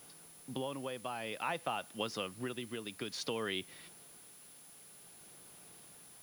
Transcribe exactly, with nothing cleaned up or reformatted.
blown away by, I thought was a really, really good story.